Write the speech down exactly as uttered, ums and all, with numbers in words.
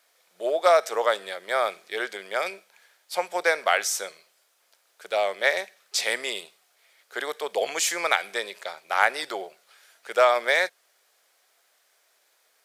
뭐가 들어가 있냐면 예를 들면 선포된 말씀, 그 다음에 재미, 그리고 또 너무 쉬우면 안 되니까 난이도, 그 다음에